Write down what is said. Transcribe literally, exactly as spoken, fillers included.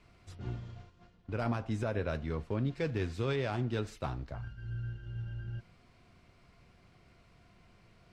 Dramatizare radiofonică de Zoe Angel Stanca.